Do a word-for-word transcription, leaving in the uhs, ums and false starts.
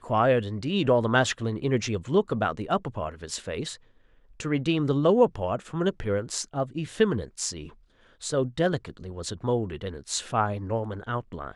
required indeed all the masculine energy of look about the upper part of his face to redeem the lower part from an appearance of effeminacy, so delicately was it moulded in its fine Norman outline.